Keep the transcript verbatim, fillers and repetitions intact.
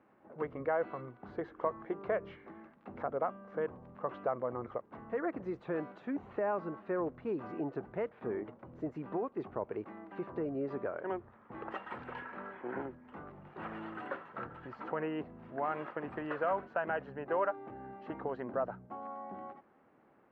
We can go from six o'clock pig catch, cut it up, fed, crock's done by nine o'clock. He reckons he's turned two thousand feral pigs into pet food since he bought this property fifteen years ago. Come on. He's twenty-one, twenty-two years old, same age as my daughter. She calls him brother.